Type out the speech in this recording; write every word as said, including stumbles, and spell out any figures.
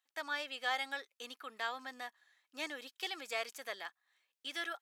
ശക്തമായ വികാരങ്ങൾ എനിക്കുണ്ടാവുമെന്ന് ഞാൻ ഒരിക്കലും വിചാരിച്ചതല്ല. ഇതൊരു